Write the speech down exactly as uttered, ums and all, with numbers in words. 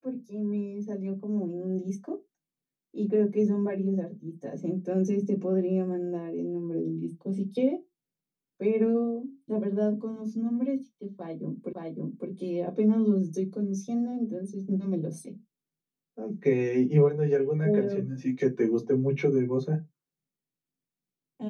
porque me salió como en un disco y creo que son varios artistas. Entonces te podría mandar el nombre del disco si quieres, pero la verdad con los nombres sí te fallo, fallo, porque apenas los estoy conociendo, entonces no me los sé. Ok, y bueno, ¿y alguna Pero canción así que te guste mucho de Bosa?